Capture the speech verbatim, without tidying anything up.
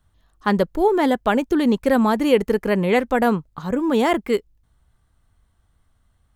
அந்த பூ மேல பனித்துளி நிக்கிற மாதிரி எடுத்திருக்கிற நிழற்படம் அருமையா இருக்கு.